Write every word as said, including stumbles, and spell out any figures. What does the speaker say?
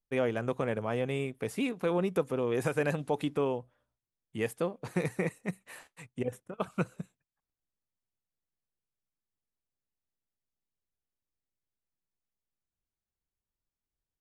bailando con Hermione, pues sí, fue bonito, pero esa escena es un poquito... ¿Y esto? ¿Y esto?